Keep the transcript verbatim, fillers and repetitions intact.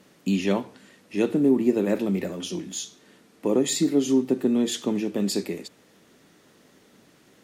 I jo, jo també hauria d'haver-la mirada als ulls. Però i si resulta que no és com jo pense que és?